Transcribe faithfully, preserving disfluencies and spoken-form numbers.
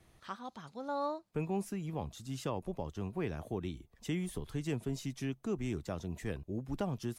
好好把握喽。本公司以往之绩效不保证未来获利，且与所推荐分析之个别有价证券无不当之